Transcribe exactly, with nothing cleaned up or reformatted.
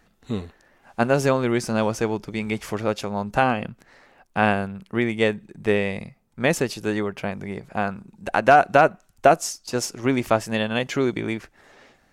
Hmm. And that's the only reason I was able to be engaged for such a long time and really get the message that you were trying to give. And th- that that that's just really fascinating. And I truly believe